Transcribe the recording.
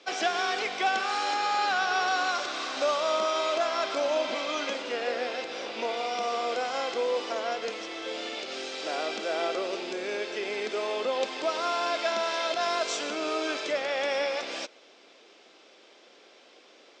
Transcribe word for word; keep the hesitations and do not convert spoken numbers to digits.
뭐라고 부를게 뭐라고 하든지 남자로 느끼도록 화가 나줄게.